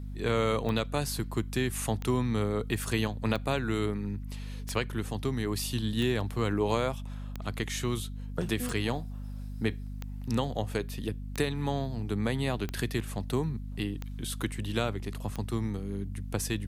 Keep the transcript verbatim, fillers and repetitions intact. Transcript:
euh, on n'a pas ce côté fantôme euh, effrayant. On n'a pas le... C'est vrai que le fantôme est aussi lié un peu à l'horreur, à quelque chose d'effrayant, mais non, en fait, il y a tellement de manières de traiter le fantôme, et ce que tu dis là avec les trois fantômes euh, du passé, du